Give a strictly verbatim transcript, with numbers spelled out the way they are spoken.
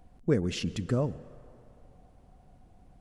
Where was she to go?